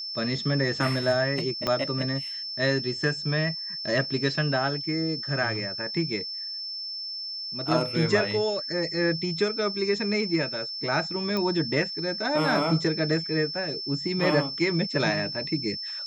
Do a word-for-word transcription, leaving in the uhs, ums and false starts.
Punishment ऐसा मिला है, एक बार तो मैंने रिसेस में एप्लीकेशन डाल के घर आ हम्म, गया था, ठीक है। मतलब अरे टीचर को भाई। टीचर को एप्लीकेशन नहीं दिया था, क्लासरूम में वो जो डेस्क रहता है ना, हाँ टीचर का डेस्क रहता है, उसी में रख हाँ। के मैं चलाया हम्म, था, ठीक है।